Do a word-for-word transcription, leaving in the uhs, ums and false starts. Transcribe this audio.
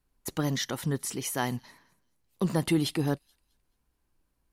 Brennstoff nützlich sein. Und natürlich gehört